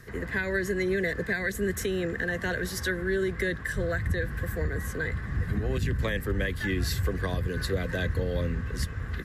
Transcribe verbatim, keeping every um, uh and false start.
The power is in the unit, the power is in the team, and I thought it was just a really good collective performance tonight. And what was your plan for Meg Hughes from Providence, who had that goal and is